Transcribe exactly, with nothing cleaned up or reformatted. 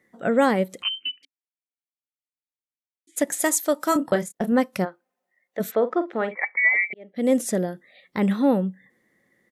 arrived. Successful conquest of Mecca, the focal point of the Arabian Peninsula and home